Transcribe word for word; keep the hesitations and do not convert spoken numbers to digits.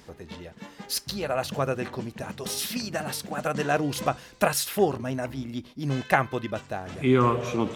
strategia. Schiera la squadra del comitato, sfida la squadra della ruspa, trasforma i navigli in un campo di battaglia. Io sono